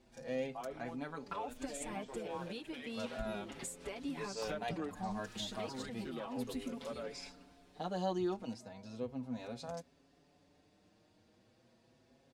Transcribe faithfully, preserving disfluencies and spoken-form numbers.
A. I've never Auf der Seite w w w punkt steady punkt com Schrägstrich Ernährungspsychologie. How the hell do you open this thing? Does it open from the other side?